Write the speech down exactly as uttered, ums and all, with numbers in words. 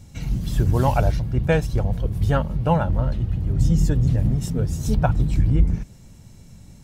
Ce volant à la jante épaisse qui rentre bien dans la main, et puis il y a aussi ce dynamisme si particulier.